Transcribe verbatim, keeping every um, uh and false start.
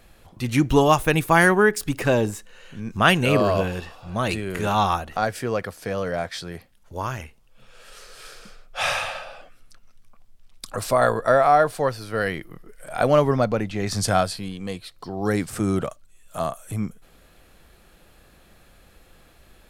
Did you blow off any fireworks? Because my neighborhood, oh, my dude, God. I feel like a failure, actually. Why? Our fire, our, our fourth was very... I went over to my buddy Jason's house. He makes great food. Uh, he,